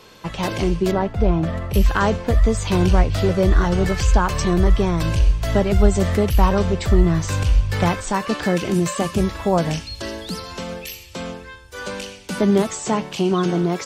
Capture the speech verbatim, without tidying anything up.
cat and be like, dang, if I'd put this hand right here then I would have stopped him again. But it was a good battle between us. That sack occurred in the second quarter. The next sack came on the next